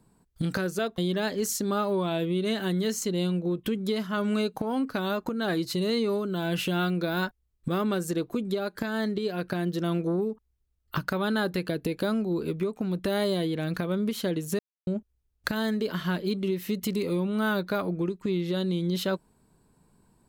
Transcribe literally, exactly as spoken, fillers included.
Omukazi akushomera isimu owabaire anyetsire ngu turye hamwe kwonka ku nahikireyo nashanga bamazire kurya kandi akangira ngu akaba natekateka ngu ebyokumutayayira nkaba mbisharizemu kandi aha Eid al-Fitr ey'omwaka ogurikwija ninyisha